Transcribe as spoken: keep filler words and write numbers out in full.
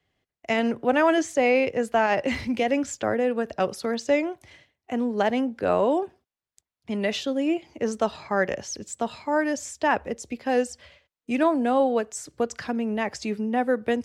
And what I want to say is that getting started with outsourcing and letting go initially is the hardest. It's the hardest step. It's because you don't know what's what's coming next. You've never been